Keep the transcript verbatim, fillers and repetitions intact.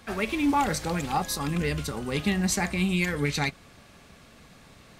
Awakening bar is going up, so I'm gonna be able to awaken in a second here, which I